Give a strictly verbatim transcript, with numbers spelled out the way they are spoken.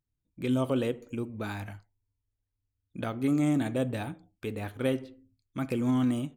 giloko leb luk bara dok gingen adada pi dek rec ma kilwongo ni